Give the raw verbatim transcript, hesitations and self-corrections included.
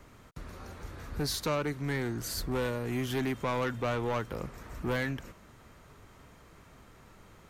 Historic mills were usually powered by water, wind,